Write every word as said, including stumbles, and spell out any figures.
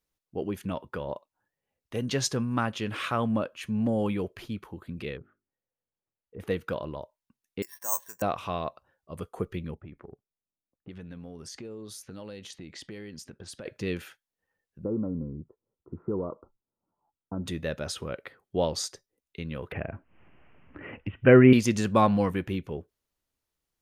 what we've not got, then just imagine how much more your people can give if they've got a lot. It starts with that heart of equipping your people, giving them all the skills, the knowledge, the experience, the perspective that they may need to show up and do their best work whilst in your care. It's very easy to demand more of your people.